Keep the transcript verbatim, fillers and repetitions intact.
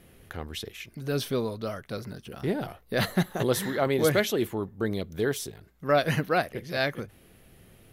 conversation. It does feel a little dark, doesn't it, John? Yeah. Yeah. Unless we, I mean, especially if we're bringing up their sin. Right, right, exactly.